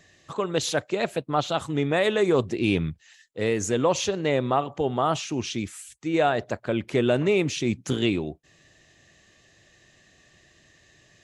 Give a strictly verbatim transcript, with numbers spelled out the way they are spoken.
הכל משקף את מה שאנחנו ממילא יודעים. זה לא שנאמר פה משהו שהפתיע את הכלכלנים שהטריעו.